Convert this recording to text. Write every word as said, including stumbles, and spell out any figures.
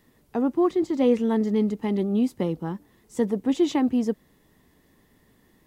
A report in today's London Independent newspaper said the British M Ps